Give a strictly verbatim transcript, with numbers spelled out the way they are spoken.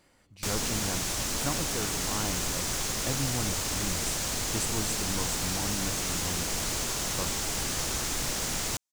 judging them. It's not like they're lying, like, everyone agrees this was the most monumental moment of